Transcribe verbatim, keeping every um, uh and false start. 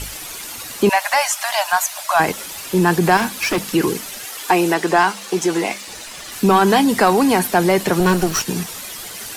Иногда история нас пугает, иногда шокирует, а иногда удивляет. Но она никого не оставляет равнодушными.